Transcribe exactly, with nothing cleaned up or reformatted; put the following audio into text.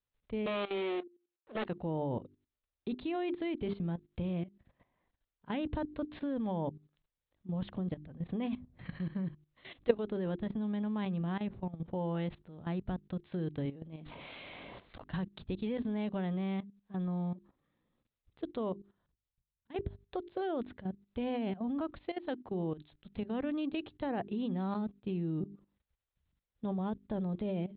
で、なんかこう、勢いづいてしまって、アイパッドツー も申し込んじゃったんですね。ということで、私の目の前にも アイフォンフォーエス と アイパッドツー というね、画期的ですね、これね。あの、ちょっと アイパッドツー を使って音楽制作をちょっと手軽にできたらいいなっていうのもあったので、